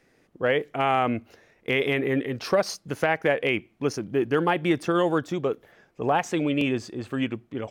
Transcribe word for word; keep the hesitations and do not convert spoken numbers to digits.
right? Um, and, and, and trust the fact that, hey, listen, there might be a turnover or two, but the last thing we need is, is for you to, you know,